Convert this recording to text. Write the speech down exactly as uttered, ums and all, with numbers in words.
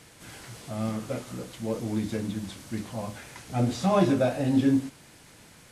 Uh, that, that's what all these engines require. And the size of that engine